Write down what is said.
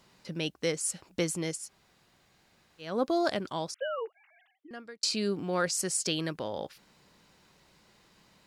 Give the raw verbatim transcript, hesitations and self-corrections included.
to make this business scalable and also, number two, more sustainable.